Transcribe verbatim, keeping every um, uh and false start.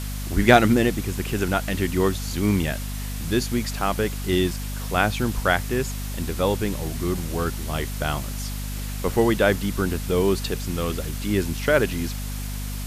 We've got a minute because the kids have not entered your Zoom yet. This week's topic is classroom practice and developing a good work-life balance. Before we dive deeper into those tips and those ideas and strategies,